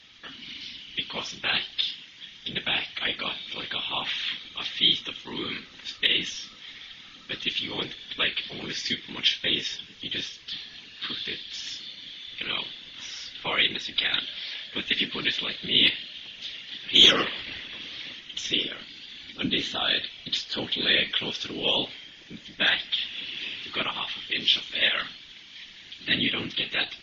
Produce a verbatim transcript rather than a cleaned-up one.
Because back in the back I got like a half a feet of room space, but if you want like only super much space, you just put it, you know, as far in as you can. But if you put it like me here, it's here on this side, it's totally close to the wall. With the back, you've got a half of inch of air. Then you don't get that